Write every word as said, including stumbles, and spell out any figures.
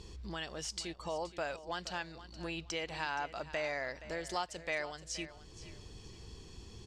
when it was too cold, but one time we did have a bear. There's lots of bear ones. You